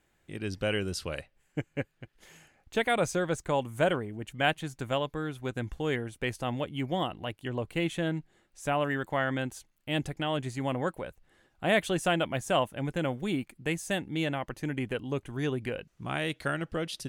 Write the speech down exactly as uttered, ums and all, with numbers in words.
it is better this way. Check out a service called Vettery, which matches developers with employers based on what you want, like your location, salary requirements, and technologies you want to work with. I actually signed up myself, and within a week, they sent me an opportunity that looked really good. My current approach to